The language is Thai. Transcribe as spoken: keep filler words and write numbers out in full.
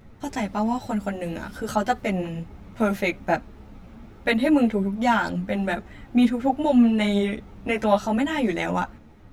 เข้าใจป่ะว่าคนคนหนึ่งอ่ะคือเขาจะเป็น perfect แบบเป็นให้มึงทุกๆอย่างเป็นแบบมีทุกๆมุมในในตัวเขาไม่ได้อยู่แล้วอะ